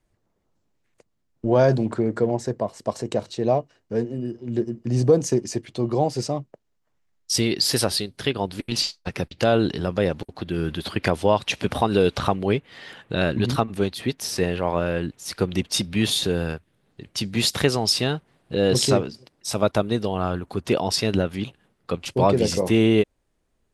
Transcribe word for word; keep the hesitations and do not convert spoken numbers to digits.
Ouais, donc euh, commencer par, par ces quartiers-là. Euh, le- Lisbonne, c'est c'est plutôt grand, c'est ça? C'est, c'est ça, c'est une très grande ville, c'est la capitale, et là-bas, il y a beaucoup de, de trucs à voir. Tu peux prendre le tramway, euh, le Mhm. tram vingt-huit, c'est genre, euh, c'est comme des petits bus, euh, des petits bus très anciens. Euh, Ok, ça, ça va t'amener dans la- le côté ancien de la ville, comme tu pourras ok, d'accord. visiter.